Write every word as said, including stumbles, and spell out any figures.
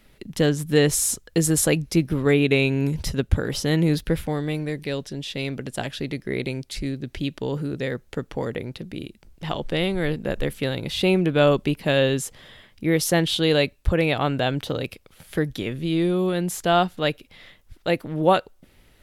does this, is this like degrading to the person who's performing their guilt and shame, but it's actually degrading to the people who they're purporting to be helping or that they're feeling ashamed about, because you're essentially like putting it on them to like forgive you and stuff. Like, like what,